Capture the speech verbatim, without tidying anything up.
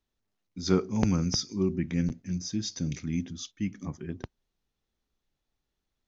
The omens will begin insistently to speak of it.